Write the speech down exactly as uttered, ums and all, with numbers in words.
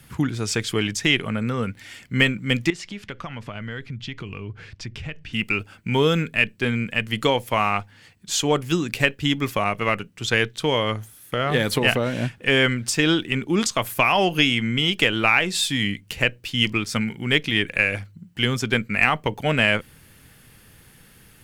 puls og seksualitet under neden. Men, men det skift, der kommer fra American Gigolo til Cat People, måden, at, den, at vi går fra sort-hvid Cat People fra, hvad var det, du sagde, toogfyrre? Ja, toogfyrre, ja. ja. Øhm, til en ultra farverig, mega legesyg Cat People, som unægteligt er blevet til den, den er, på grund af